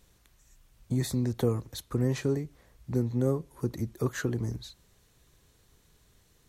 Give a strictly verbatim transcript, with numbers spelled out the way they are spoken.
using the term exponentially don't know what it actually means.